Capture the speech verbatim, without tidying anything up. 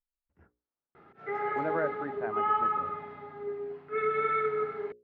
Whenever I have free time, I just make